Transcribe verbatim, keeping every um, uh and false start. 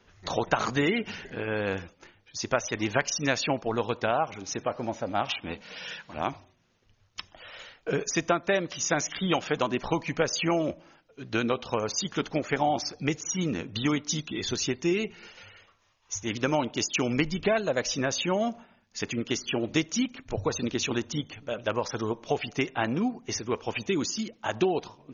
trop tardé. Euh, je ne sais pas s'il y a des vaccinations pour le retard. Je ne sais pas comment ça marche, mais voilà. Euh, c'est un thème qui s'inscrit en fait dans des préoccupations de notre cycle de conférences médecine, bioéthique et société. C'est évidemment une question médicale, la vaccination. C'est une question d'éthique. Pourquoi c'est une question d'éthique ? Ben, d'abord, ça doit profiter à nous et ça doit profiter aussi à d'autres.